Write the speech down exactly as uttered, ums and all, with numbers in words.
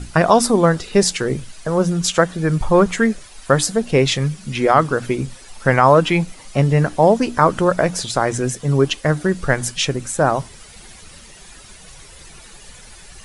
I also learnt history and was instructed in poetry, versification, geography, chronology, and in all the outdoor exercises in which every prince should excel.